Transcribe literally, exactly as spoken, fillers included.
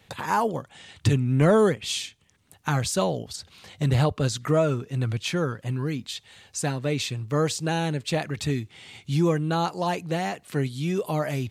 power to nourish our souls and to help us grow and to mature and reach salvation. Verse nine of chapter two, you are not like that, for you are a